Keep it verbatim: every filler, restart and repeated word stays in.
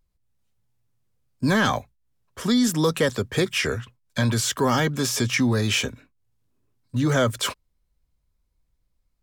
Now, please look at the picture and describe the situation. You have